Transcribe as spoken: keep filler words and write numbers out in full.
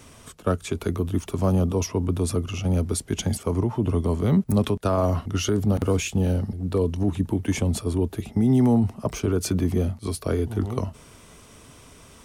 w trakcie tego driftowania doszłoby do zagrożenia bezpieczeństwa w ruchu drogowym, no to ta grzywna rośnie do dwa i pół tysiąca złotych minimum, a przy recydywie zostaje mhm. tylko